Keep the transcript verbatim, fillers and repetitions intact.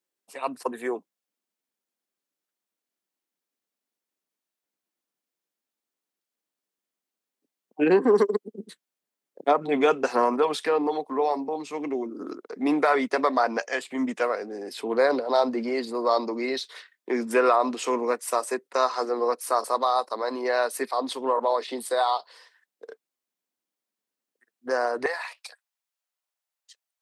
في حد فاضي فيهم؟ يا ابني بجد احنا عندنا مشكله ان هم كلهم عندهم شغل، ومين بقى بيتابع مع النقاش؟ مين بيتابع شغلانه؟ انا عندي جيش، ده عنده جيش، الزل عنده شغل لغايه الساعه ستة، حازم لغايه الساعه سبعة تمانية، سيف عنده شغل اربعة وعشرين ساعه. ده ضحك.